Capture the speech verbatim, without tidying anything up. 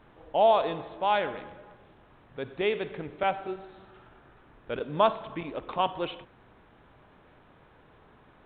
awe-inspiring that David confesses that it must be accomplished